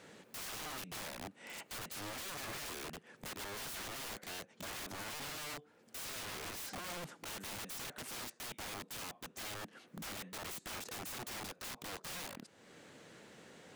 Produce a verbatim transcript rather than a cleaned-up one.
again, and it's really good, but in North America, you have rural areas where they had sacrificed people on top, but then they had been dispersed, and sometimes a couple of times.